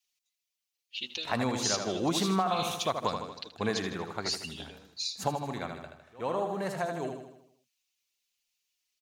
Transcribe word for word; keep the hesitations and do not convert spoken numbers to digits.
다녀오시라고 오십만 원 숙박권 보내드리도록 하겠습니다. 선물이 갑니다. 여러분의 사연이 오...